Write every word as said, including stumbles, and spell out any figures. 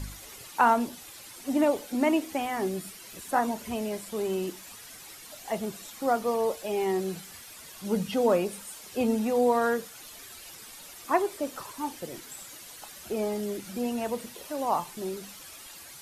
Um, you know, many fans simultaneously, I think, struggle and rejoice in your, I would say, confidence in being able to kill off. I mean,